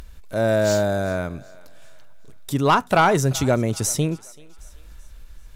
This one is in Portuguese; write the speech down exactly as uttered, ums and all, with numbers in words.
É, que lá atrás, antigamente, assim,